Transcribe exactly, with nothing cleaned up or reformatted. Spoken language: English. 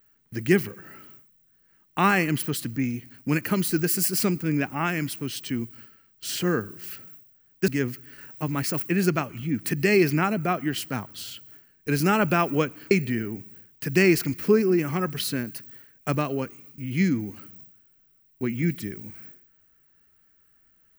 the giver. I am supposed to be, when it comes to this, this is something that I am supposed to serve, to give of myself. It is about you. Today is not about your spouse. It is not about what they do. Today is completely one hundred percent about what you, what you do.